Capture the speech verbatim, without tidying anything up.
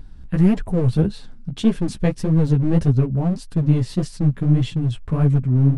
At headquarters, the Chief Inspector was admitted at once to the Assistant Commissioner's private room